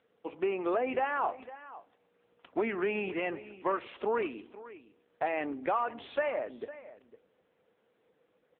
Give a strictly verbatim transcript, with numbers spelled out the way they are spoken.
was being laid out. We read in verse three, and God said,